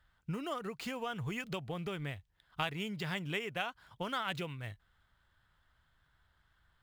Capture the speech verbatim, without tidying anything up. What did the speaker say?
ᱱᱩᱱᱟᱹᱜ ᱨᱩᱠᱷᱤᱭᱟᱹᱣᱟᱱ ᱦᱩᱭᱩᱜ ᱫᱚ ᱵᱚᱱᱫᱚᱭ ᱢᱮ ᱟᱨ ᱤᱧ ᱡᱟᱦᱟᱸᱧ ᱞᱟᱹᱭ ᱮᱫᱟ ᱚᱱᱟ ᱟᱸᱡᱚᱢ ᱢᱮ ᱾